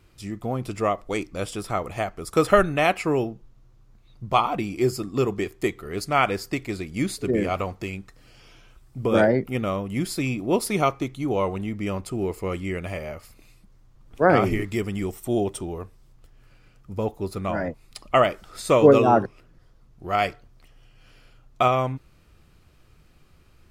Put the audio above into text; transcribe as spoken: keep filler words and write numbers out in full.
you're going to drop weight. That's just how it happens. Because her natural body is a little bit thicker. It's not as thick as it used to yeah. be, I don't think. But, right. you know, you see, we'll see how thick you are when you be on tour for a year and a half. Right. Out here giving you a full tour. Vocals and all. Right. All right. So, the, right. Um,